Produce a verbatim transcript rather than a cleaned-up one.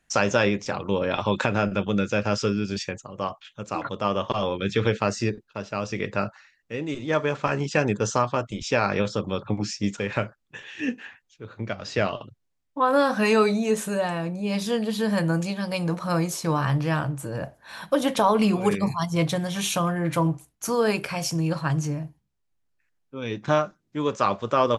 塞在一个角落，然后看他能不能在他生日之前找到。他找不到的话，我们就会发信发消息给他，哎，你要不要翻一下你的沙发底下有什么东西？这样就很搞笑。哇，那很有意思哎，你也是，就是很能经常跟你的朋友一起玩这样子。我觉得找礼物这个对，环节真的是生日中最开心的一个环节。对他如果找不到的